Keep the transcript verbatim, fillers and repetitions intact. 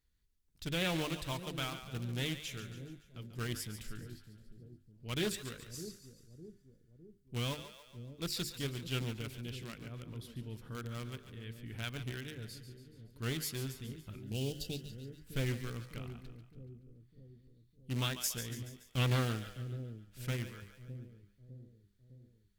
Today I want to talk about the nature of grace and truth. What is grace? Well, let's just give a general definition right now that most people have heard of. If you haven't, here it is. Grace is the unmerited favor of God. You might say unearned favor.